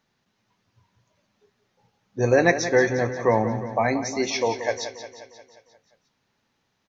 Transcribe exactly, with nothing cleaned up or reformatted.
The Linux version of Chrome binds these shortcuts.